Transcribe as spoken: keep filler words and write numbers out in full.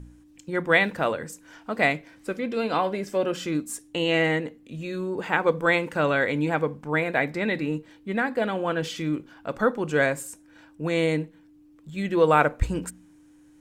Your brand colors. Okay, so if you're doing all these photo shoots and you have a brand color and you have a brand identity, you're not going to want to shoot a purple dress when you do a lot of pinks.